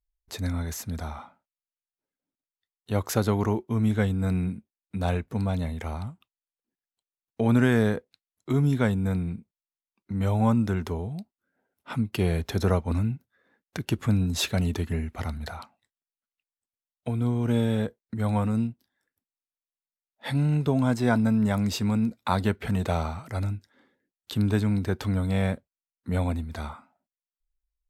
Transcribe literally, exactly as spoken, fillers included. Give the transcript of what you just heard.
진행하겠습니다. 역사적으로 의미가 있는 날뿐만이 아니라 오늘의 의미가 있는 명언들도 함께 되돌아보는 뜻깊은 시간이 되길 바랍니다. 오늘의 명언은 행동하지 않는 양심은 악의 편이다 라는 김대중 대통령의 명언입니다.